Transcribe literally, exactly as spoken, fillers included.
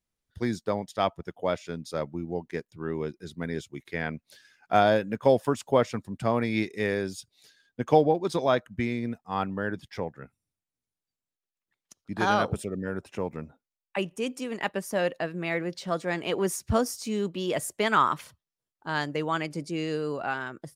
please don't stop with the questions. Uh, we will get through as, as many as we can. Uh, Nicole, first question from Tony is, Nicole, what was it like being on Married with the Children? You did oh, an episode of Married with the Children. I did do an episode of Married with Children. It was supposed to be a spinoff. Uh, they wanted to do um, a